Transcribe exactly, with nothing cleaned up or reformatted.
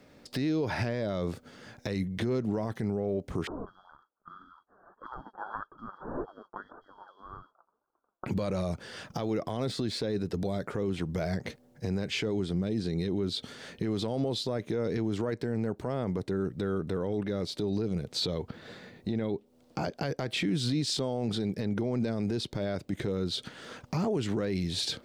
still have a good rock and roll perspective. But uh, I would honestly say that the Black Crowes are back, and that show was amazing. It was it was almost like uh, it was right there in their prime, but their their their old guys still living it. So, you know, I, I, I choose these songs and, and going down this path because I was raised